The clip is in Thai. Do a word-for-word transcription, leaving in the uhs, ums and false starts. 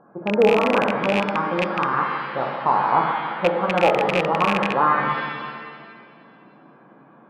ดิฉันดูห้องไหนให้นะคะคุณลูกค้าเดี๋ยวขอเช็คความระบบนิดนึงว่าห้องไหนว่าง